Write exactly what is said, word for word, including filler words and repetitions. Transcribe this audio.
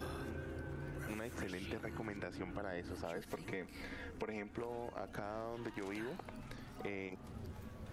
una excelente recomendación para eso, ¿sabes? Porque, por ejemplo, acá donde yo vivo, eh,